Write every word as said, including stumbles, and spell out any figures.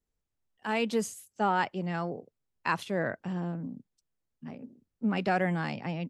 I just thought, you know, after um, I, my daughter and I, I